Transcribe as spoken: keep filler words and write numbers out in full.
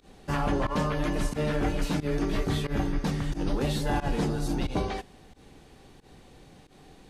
How long I can stare at your picture and wish that it was me.